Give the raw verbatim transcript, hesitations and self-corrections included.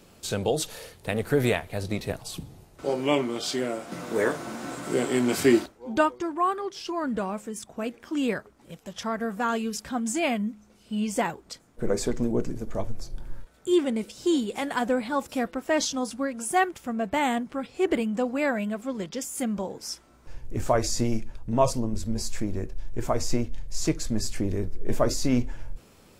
symbols. Tanya Kriviak has details. Well, numbness, yeah. Where? Yeah, in the feet. Doctor Ronald Schorndorf is quite clear. If the Charter values comes in, he's out. But I certainly would leave the province. Even if he and other healthcare professionals were exempt from a ban prohibiting the wearing of religious symbols. If I see Muslims mistreated, if I see Sikhs mistreated, if I see